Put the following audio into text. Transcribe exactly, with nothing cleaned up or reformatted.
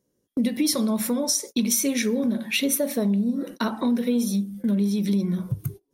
Depuis son enfance, il séjourne chez sa famille à Andrézy dans les Yvelines.